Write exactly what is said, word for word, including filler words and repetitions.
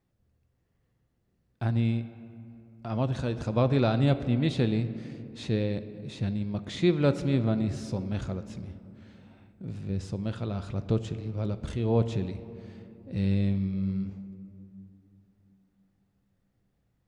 אני, אמרתי לך, התחברתי לאני הפנימי שלי, ש, שאני מקשיב לעצמי ואני סומך על עצמי. וסומך על ההחלטות שלי ועל הבחירות שלי.